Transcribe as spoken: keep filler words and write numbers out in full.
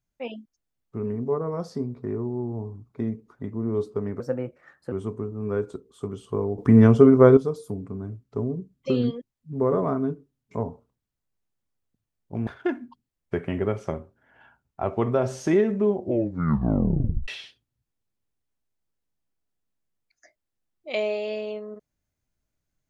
Bem, Por mim, bora lá sim, que eu fiquei, fiquei curioso também para saber sobre sua oportunidade, sobre sua opinião sobre vários assuntos, né? Então, por mim, sim. bora lá, né? Ó, vamos. Isso aqui é engraçado. Acordar cedo ou É,